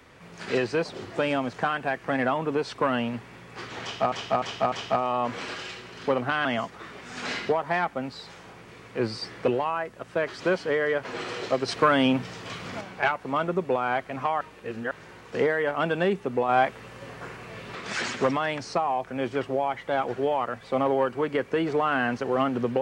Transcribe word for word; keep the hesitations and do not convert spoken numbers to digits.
is this film is contact printed onto this screen uh, uh, uh, uh, with a high amp. What happens is the light affects this area of the screen out from under the black and hard. The area underneath the black remains soft and is just washed out with water. So in other words, we get these lines that were under the black.